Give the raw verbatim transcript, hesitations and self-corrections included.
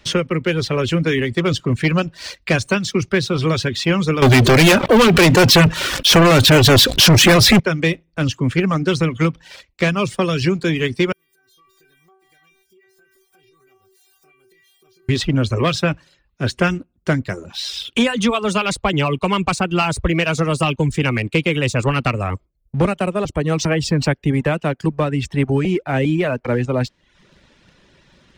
properes a la Junta Directiva ens confirmen que estan suspeses les accions de l'auditoria o el peritatge sobre les xarxes socials i també ens confirmen des del club que no es fa la Junta Directiva oficines del Barça estan tancades. I els jugadors de l'Espanyol, com han passat les primeres hores del confinament? Quique Iglesias, bona tarda. Bona tarda, l'Espanyol segueix sense activitat. El club va distribuir ahir a través de les